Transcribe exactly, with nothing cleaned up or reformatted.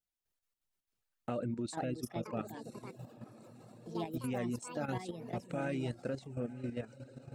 Ah, en busca de su papá. Y ahí Y ahí está está su su papá y papá y entra su familia.